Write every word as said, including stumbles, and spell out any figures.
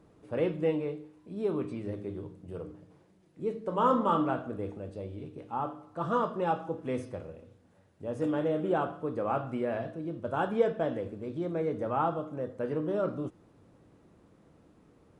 फरेब देंगे, ये वो चीज़ है कि जो जुर्म है। ये तमाम मामलात में देखना चाहिए कि आप कहाँ अपने आप को प्लेस कर रहे हैं। जैसे मैंने अभी आपको जवाब दिया है तो ये बता दिया पहले कि देखिए मैं ये जवाब अपने तजुर्बे और दूसरे